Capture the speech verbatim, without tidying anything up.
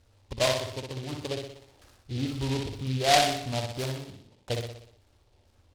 пытался что-то высказать, и их бы выпуск влияли над тем, как